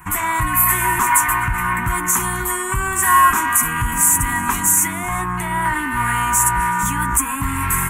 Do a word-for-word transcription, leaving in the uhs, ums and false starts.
benefit, but you lose all the taste and you sit there and waste your day.